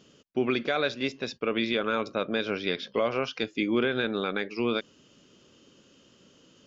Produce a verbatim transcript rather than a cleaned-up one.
Publicar les llistes provisionals d'admesos i exclosos que figuren en l'annex u.